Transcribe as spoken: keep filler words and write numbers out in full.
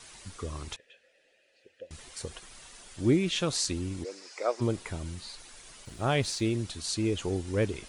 Granted, said Don Quixote. We shall see when the government comes, and I seem to see it already.